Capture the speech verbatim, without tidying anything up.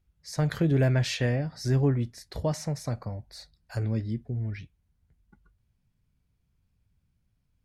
cinq rue de la Machère, zéro huit, trois cent cinquante à Noyer-Pont-Mongy